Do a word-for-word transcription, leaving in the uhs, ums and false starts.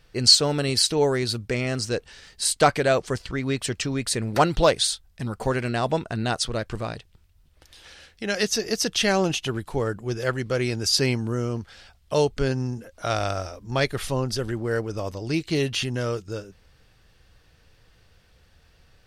in so many stories of bands that stuck it out for three weeks or two weeks in one place and recorded an album, and that's what I provide. You know, it's a, it's a challenge to record with everybody in the same room, open, uh, microphones everywhere with all the leakage, you know, the